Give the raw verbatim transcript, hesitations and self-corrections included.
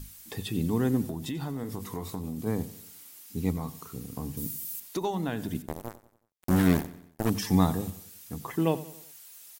대체 이 노래는 뭐지? 하면서 들었었는데 이게 막 그 좀 뜨거운 날들이 오늘 혹은 주말에 그냥 클럽